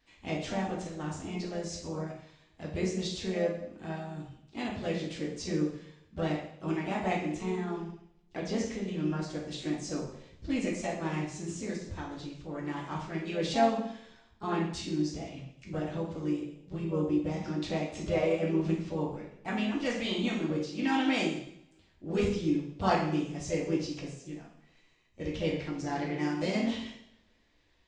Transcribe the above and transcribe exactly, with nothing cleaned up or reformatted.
had traveled to Los Angeles for a business trip uh, and a pleasure trip too. But when I got back in town, I just couldn't even muster up the strength. So please accept my sincerest apology for not offering you a show on Tuesday. But hopefully we will be back on track today and moving forward. I mean, I'm just being human with you. You know what I mean? With you. Pardon me. I said with you because, you know, the Decatur comes out every now and then.